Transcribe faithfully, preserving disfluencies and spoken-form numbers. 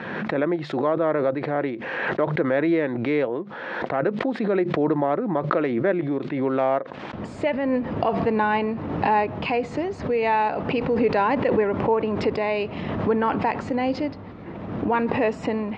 தலைமை சுகாதார அதிகாரி டாக்டர் மேரியன் கேல் தடுப்பூசிகளை போடுமாறு மக்களை வலியுறுத்தியுள்ளார். Seven of the nine uh, cases we are people who died that we're reporting today were not vaccinated. One person